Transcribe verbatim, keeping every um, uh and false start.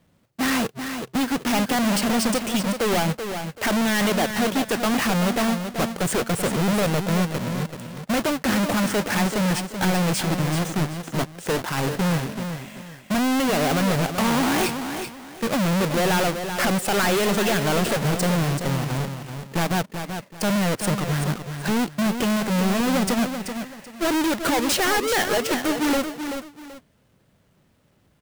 ได้ได้นี่คือแผนการของฉันว่าฉันจะทิ้งตัวทำงานในแบบเท่าที่จะต้องทำไม่ต้องแบบกระเสือกกระสนรุ่นเลยไม่ต้องไม่ต้องการความเซอร์ไพรส์อะไรในชีวิตนี้สิแบบเซอร์ไพรส์ขึ้นมันเหนื่อยอะมันเหมือนว่าโอ๊ยเหมือนเวลาเราทำสไลด์อะไรสักอย่างแล้วเราส่งให้เจ้านายแล้วแบบเจ้านายส่งกลับมาเฮ้ยมีเก่งตรงนี้แล้วอยากจะวันหยุดของฉันน่ะแล้วฉันก็ลุก